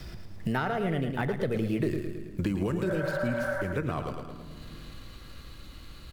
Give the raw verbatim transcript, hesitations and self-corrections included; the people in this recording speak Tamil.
நாராயணனின் அடுத்த வெளியீடு தி ஒண்டர் ஆஃப் ஸ்பீச் என்ற நாவல்.